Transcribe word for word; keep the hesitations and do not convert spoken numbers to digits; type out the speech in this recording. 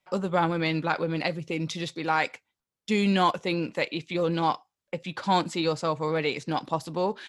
other brown women, black women, everything, to just be like, do not think that if you're not, if you can't see yourself already, it's not possible.